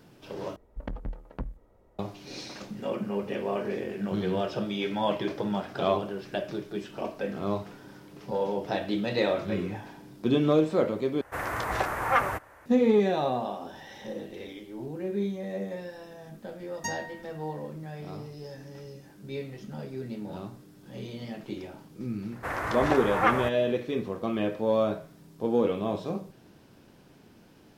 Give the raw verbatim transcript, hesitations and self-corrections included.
No, no, det var, no, det var så mye mat ut på marka, ja. Og det slapp ut budskapen, ja. Og ferdig med det arbeidet. Mm. Men du, når førte dere budskapen? Ja, det gjorde vi da vi var ferdig med våren i ja. Begynnelsen av juni måned, ja. I denne tida. Mm. Var morene med, eller kvinnfolkene med på, på vårene også?